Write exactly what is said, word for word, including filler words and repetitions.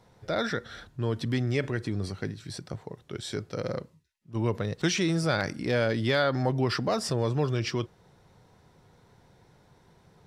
та же, но тебе не противно заходить в светофор. То есть это другое понятие. Короче, я не знаю, я, я могу ошибаться, возможно, я чего-то